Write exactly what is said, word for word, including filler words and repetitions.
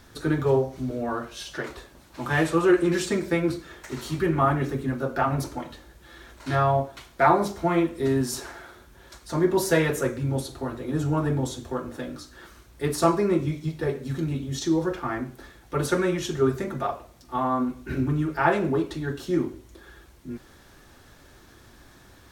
it's going to go more straight. Okay, so those are interesting things to keep in mind. You're thinking of the balance point. Now, balance point is, some people say it's like the most important thing. It is one of the most important things. It's something that you, you that you can get used to over time, but it's something that you should really think about. Um, when you're adding weight to your cue,